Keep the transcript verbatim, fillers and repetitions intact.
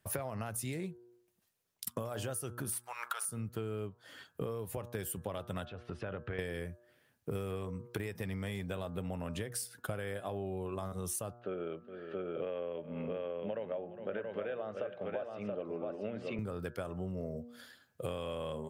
Cafeaua Nației. Aș vrea să spun că sunt uh, foarte supărat în această seară pe uh, prietenii mei de la The Monogex, care au lansat, uh, uh, mă rog, au relansat cumva single-ul, un single de pe albumul uh,